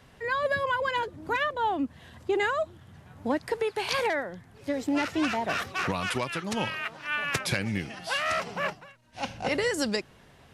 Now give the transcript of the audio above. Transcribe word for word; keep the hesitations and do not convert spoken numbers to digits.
know them. I want to grab them. You know? What could be better? There's nothing better. Ron Tuatagaloa, ten News. It is a big...